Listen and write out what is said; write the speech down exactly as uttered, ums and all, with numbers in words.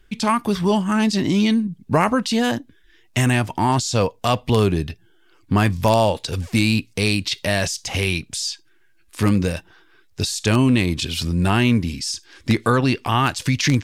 You talk with Will Hines and Ian Roberts yet? And I've also uploaded my vault of V H S tapes from the the Stone Ages, the nineties, the early aughts, featuring